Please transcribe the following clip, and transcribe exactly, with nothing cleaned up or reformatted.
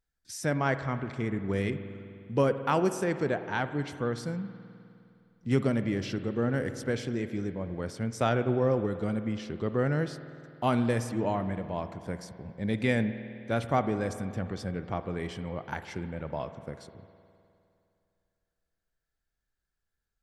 semi-complicated way. But I would say for the average person, you're going to be a sugar burner, especially if you live on the western side of the world. We're going to be sugar burners unless you are metabolically flexible. And again, that's probably less than ten percent of the population who are actually metabolically flexible.